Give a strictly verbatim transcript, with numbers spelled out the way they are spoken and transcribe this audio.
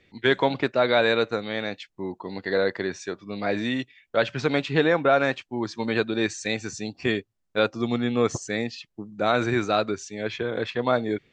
ver como que tá a galera também, né? Tipo, como que a galera cresceu e tudo mais. E eu acho principalmente relembrar, né? Tipo, esse momento de adolescência, assim, que era todo mundo inocente, tipo, dar umas risadas, assim, eu acho, acho que é maneiro.